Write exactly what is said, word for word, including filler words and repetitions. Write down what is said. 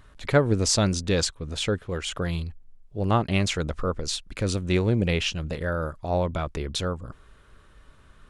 To cover the sun's disk with a circular screen will not answer the purpose because of the illumination of the air all about the observer.